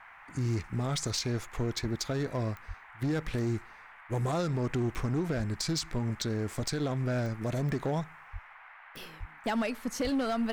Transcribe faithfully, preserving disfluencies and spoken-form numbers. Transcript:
i MasterChef på T V tre og Viaplay. Hvor meget må du på nuværende tidspunkt øh, fortælle om, hvad, hvordan det går? Jeg må ikke fortælle noget om,